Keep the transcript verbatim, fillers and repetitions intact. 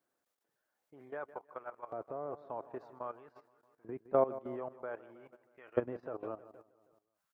Il a pour collaborateurs son fils Maurice, Victor-Guillaume Barrier et René Sergent.